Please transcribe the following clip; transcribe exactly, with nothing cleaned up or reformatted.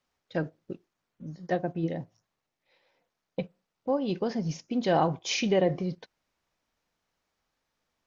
Cioè, da capire. E poi cosa ti spinge a uccidere addirittura?